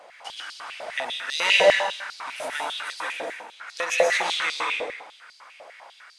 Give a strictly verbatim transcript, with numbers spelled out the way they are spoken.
And there you find everything. That's actually